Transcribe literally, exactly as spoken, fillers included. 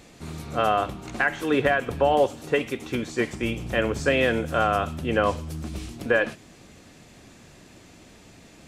uh, actually had the balls to take it two sixty and was saying, uh, you know, that